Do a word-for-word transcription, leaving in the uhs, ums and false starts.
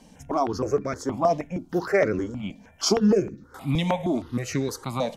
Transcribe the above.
справу за забацію влади і похерили її. Чому? Не могу ничего сказать